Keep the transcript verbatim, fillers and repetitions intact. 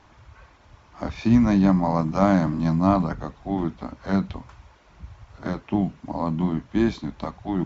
афина я молодая, мне надо какую то эту эту молодую песню такую